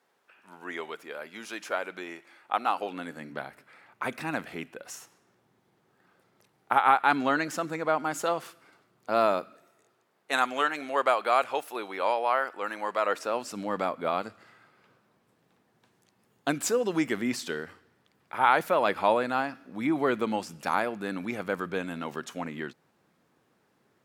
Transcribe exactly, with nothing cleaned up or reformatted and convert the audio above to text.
real with you. I usually try to be, I'm not holding anything back. I kind of hate this. I, I, I'm learning something about myself, uh, and I'm learning more about God. Hopefully we all are learning more about ourselves and more about God. Until the week of Easter, I felt like Holly and I, we were the most dialed in we have ever been in over twenty years.